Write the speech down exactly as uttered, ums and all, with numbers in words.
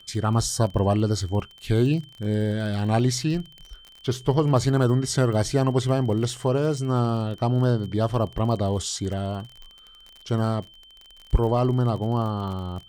Η σειρά μας θα προβάλλεται σε φορ κέι ε, ανάλυση και στόχος μας είναι με την συνεργασία, όπως είπαμε πολλές φορές, να κάνουμε διάφορα πράγματα ως σειρά και να προβάλλουμε ακόμα